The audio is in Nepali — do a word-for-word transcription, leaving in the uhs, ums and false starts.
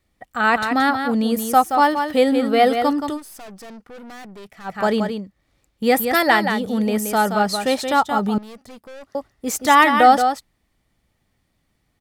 आठमा उनी सफल फिल्म वेलकम टु सज्जनपुरमा देखा परिन्, यसका लागि उनले सर्वश्रेष्ठ अभिनेत्रीको स्टारडस्ट